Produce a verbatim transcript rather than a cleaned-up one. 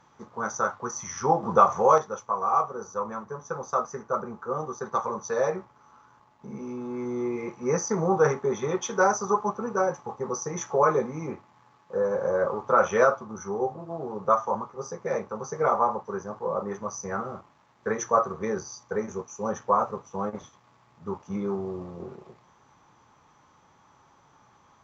com, essa, com esse jogo da voz, das palavras, ao mesmo tempo você não sabe se ele está brincando ou se ele está falando sério. E, e esse mundo R P G te dá essas oportunidades, porque você escolhe ali é, o trajeto do jogo da forma que você quer. Então você gravava, por exemplo, a mesma cena três, quatro vezes, três opções, quatro opções do que o...